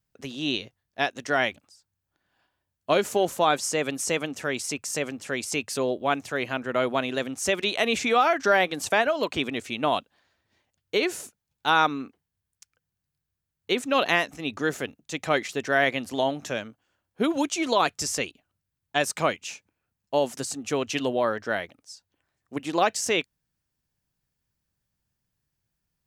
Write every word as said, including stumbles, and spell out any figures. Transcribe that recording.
the year at the Dragons. oh four five seven, seven three six, seven three six or one three hundred, oh one, eleven seventy. And if you are a Dragons fan, or look, even if you're not, if um, if not Anthony Griffin to coach the Dragons long term, who would you like to see as coach of the St George Illawarra Dragons? Would you like to see a